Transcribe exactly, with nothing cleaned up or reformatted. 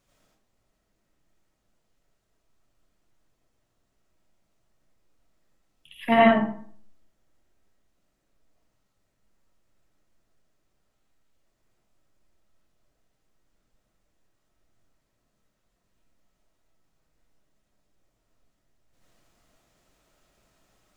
فعلا.